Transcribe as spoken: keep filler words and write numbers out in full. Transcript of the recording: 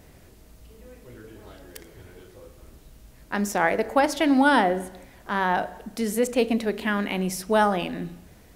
When you're dehydrated, and it is other times. I'm sorry. The question was, uh, does this take into account any swelling